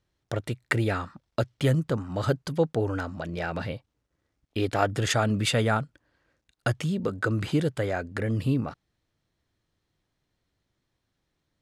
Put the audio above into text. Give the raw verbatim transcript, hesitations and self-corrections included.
प्रतिक्रियाम् अत्यन्तं महत्त्वपूर्णां मन्यामहे, एतादृशान् विषयान् अतीव गम्भीरतया गृह्णीम।